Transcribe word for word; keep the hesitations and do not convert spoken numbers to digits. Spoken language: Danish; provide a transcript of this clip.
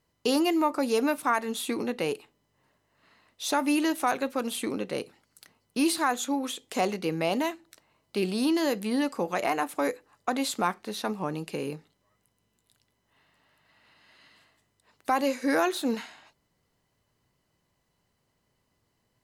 Ingen må gå hjemmefra den syvende dag. Så hvilede folket på den syvende dag. Israels hus kaldte det manna. Det lignede hvide korianderfrø, og det smagte som honningkage. Var det hørelsen,